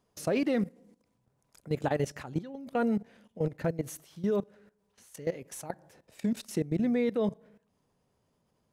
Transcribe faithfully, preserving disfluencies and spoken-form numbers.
Seite eine kleine Skalierung dran und kann jetzt hier sehr exakt fünfzehn Millimeter